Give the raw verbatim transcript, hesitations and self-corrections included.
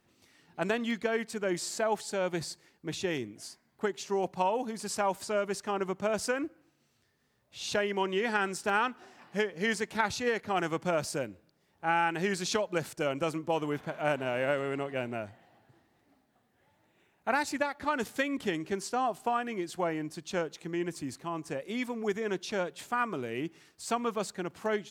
And then you go to those self-service machines. Quick straw poll. Who's a self-service kind of a person? Shame on you, hands down. Who, who's a cashier kind of a person? And who's a shoplifter and doesn't bother with... Pe- uh, no, we're not going there. And actually that kind of thinking can start finding its way into church communities, can't it? Even within a church family, some of us can approach